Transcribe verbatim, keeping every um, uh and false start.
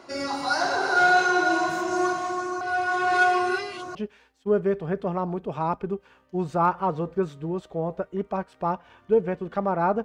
Se o evento retornar muito rápido, usar as outras duas contas e participar do evento do camarada.